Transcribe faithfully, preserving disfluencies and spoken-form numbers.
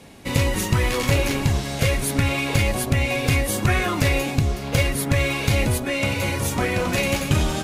It's real me. It's me. It's me. It's real me. It's me. It's me. It's real me.